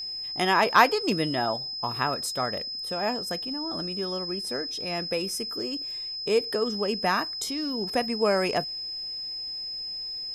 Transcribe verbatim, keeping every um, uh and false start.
And I, I didn't even know how it started. So I was like, you know what, let me do a little research. And basically, it goes way back to February of